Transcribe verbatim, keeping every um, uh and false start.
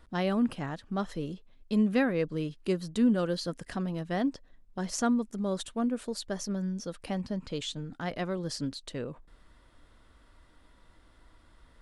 My own cat, Muffy, invariably gives due notice of the coming event by some of the most wonderful specimens of cantation I ever listened to.